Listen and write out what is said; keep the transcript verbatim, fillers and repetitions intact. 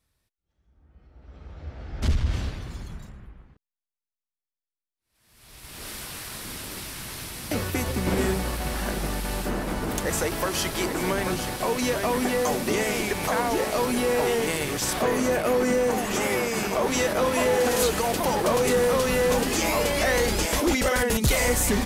They say first you get the money. Oh yeah, oh yeah, oh yeah, the power. Oh yeah, oh yeah, oh yeah, oh yeah, oh yeah, oh yeah, oh yeah. Hey, we burning gas and